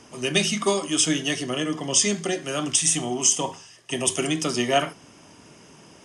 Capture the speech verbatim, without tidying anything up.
de México. Yo soy Iñaki Manero y como siempre me da muchísimo gusto que nos permitas llegar